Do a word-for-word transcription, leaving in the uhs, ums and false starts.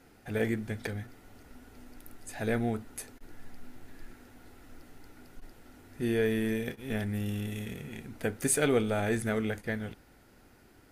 حلاقة جدا كمان، بس حلاقة موت. هي يعني انت بتسأل ولا عايزني اقول لك يعني ولا؟